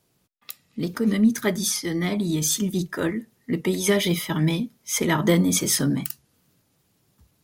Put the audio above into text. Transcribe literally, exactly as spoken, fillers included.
L'économie traditionnelle y est sylvicole, le paysage est fermé, c'est l'Ardenne et ses sommets.